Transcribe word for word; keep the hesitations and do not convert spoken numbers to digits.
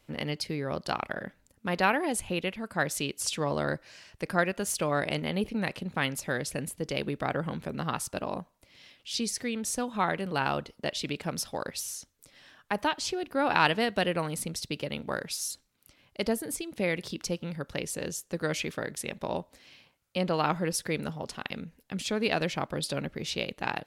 and a two-year-old daughter. My daughter has hated her car seat, stroller, the cart at the store, and anything that confines her since the day we brought her home from the hospital. She screams so hard and loud that she becomes hoarse. I thought she would grow out of it, but it only seems to be getting worse. It doesn't seem fair to keep taking her places, the grocery for example, and allow her to scream the whole time. I'm sure the other shoppers don't appreciate that.